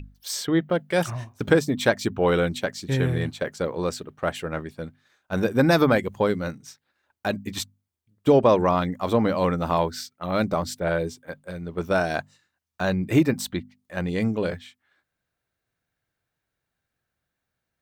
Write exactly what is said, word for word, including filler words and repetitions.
sweep, I guess. Oh. The person who checks your boiler and checks your chimney yeah. and checks out all that sort of pressure and everything. And they, they never make appointments. And it just, doorbell rang. I was on my own in the house. And I went downstairs and they were there. And he didn't speak any English.